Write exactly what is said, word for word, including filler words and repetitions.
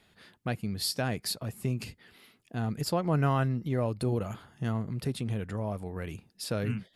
making mistakes, I think um, it's like my nine-year-old daughter. You know, I'm teaching her to drive already. So mm.